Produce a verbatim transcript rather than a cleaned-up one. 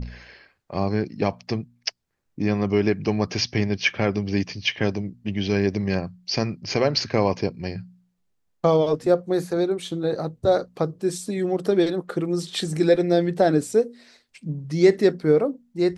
Abi yaptım. Yanına böyle bir domates peynir çıkardım, zeytin çıkardım. Bir güzel yedim ya. Sen sever misin kahvaltı yapmayı? Kahvaltı yapmayı severim. Şimdi hatta patatesli yumurta benim kırmızı çizgilerimden bir tanesi. Diyet yapıyorum. Diyet